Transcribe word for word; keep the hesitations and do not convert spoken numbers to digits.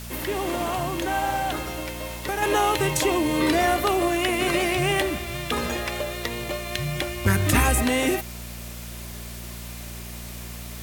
You're older, but I know that you will never win. Baptize me.